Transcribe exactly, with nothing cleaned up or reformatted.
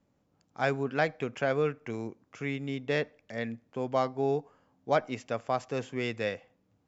I would like to travel to Trinidad and Tobago what is the fastest way there